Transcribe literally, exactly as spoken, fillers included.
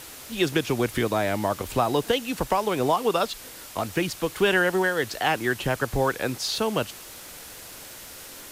He is Mitchell Whitfield. I am Marco Flatlow. Thank you for following along with us on Facebook, Twitter, everywhere. It's at Your Tech Report, and so much